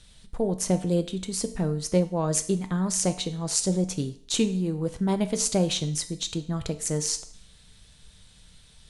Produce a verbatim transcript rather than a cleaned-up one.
Reports have led you to suppose there was in our section hostility to you with manifestations which did not exist.